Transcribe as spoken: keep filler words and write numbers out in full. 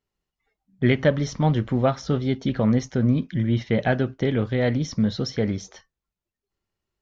L'établissement du pouvoir soviétique en Estonie lui fait adopter le réalisme socialiste.